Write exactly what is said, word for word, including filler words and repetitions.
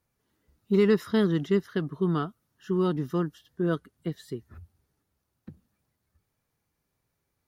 Il est le frère de Jeffrey Bruma, joueur du Wolfsburg F C.